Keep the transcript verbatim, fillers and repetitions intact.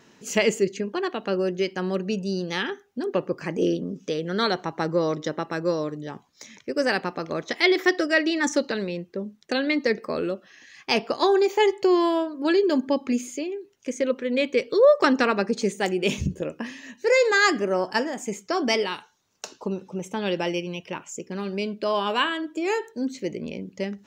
Inizia a esserci un po' una papagorgetta morbidina, non proprio cadente, non ho la papagorgia, papagorgia. Che cos'è la papagorgia? È l'effetto gallina sotto al mento, tra il mento e il collo. Ecco, ho un effetto, volendo un po' plissé, che se lo prendete, uh, quanta roba che ci sta lì dentro. Però è magro, allora se sto bella, come, come stanno le ballerine classiche, no? Il mento avanti, eh, non si vede niente.